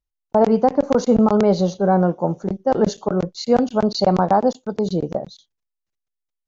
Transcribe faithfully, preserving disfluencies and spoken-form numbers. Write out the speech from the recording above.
Per evitar que fossin malmeses durant el conflicte, les col·leccions van ser amagades protegides.